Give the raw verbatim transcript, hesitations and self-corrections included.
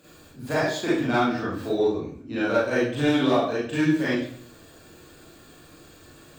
that's the conundrum for them. You know, they, they do love, they do fancy.